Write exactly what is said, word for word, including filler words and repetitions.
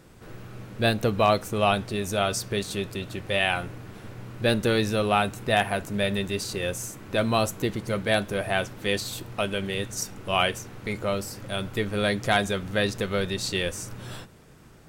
Bento box lunches are special to Japan. Bento is a lunch that has many dishes. The most typical bento has fish, other meats, rice, pickles, and different kinds of vegetable dishes.